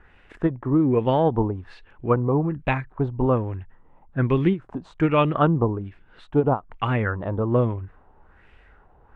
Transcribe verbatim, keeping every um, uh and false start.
that grew of all beliefs, one moment back was blown, and belief that stood on unbelief stood up iron and alone.